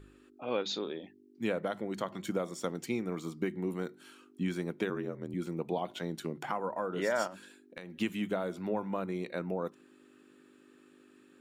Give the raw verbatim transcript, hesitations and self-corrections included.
Oh, absolutely. Yeah, back when we talked in two thousand seventeen, there was this big movement using Ethereum and using the blockchain to empower artists yeah. and give you guys more money and more.